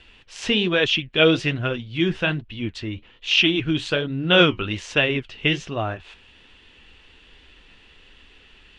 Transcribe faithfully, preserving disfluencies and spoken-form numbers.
See where she goes in her youth and beauty, she who so nobly saved his life.